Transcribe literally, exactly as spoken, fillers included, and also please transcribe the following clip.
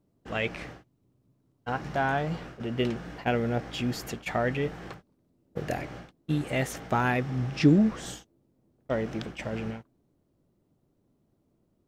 like not die, but it didn't have enough juice to charge it with that E S five juice. Alright, leave it charging now.